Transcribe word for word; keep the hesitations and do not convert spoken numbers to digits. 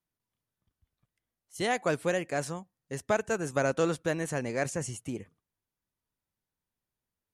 Sea cual fuera el caso, Esparta desbarató los planes al negarse a asistir.